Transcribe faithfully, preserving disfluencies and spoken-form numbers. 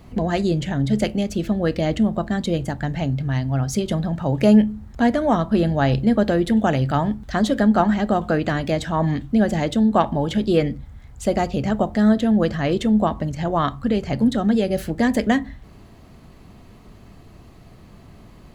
冇喺現場出席呢一次峰會嘅中國國家主席習近平同埋俄羅斯總統普京。拜登話佢認為呢個對中國嚟講，坦率咁講係一個巨大嘅錯誤，呢個就係中國冇出現。世界其他國家將會睇中國，並且話佢哋提供咗乜嘢嘅附加值呢？